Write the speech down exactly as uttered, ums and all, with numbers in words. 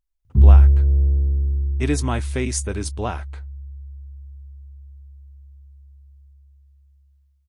Black. It is my face that is black.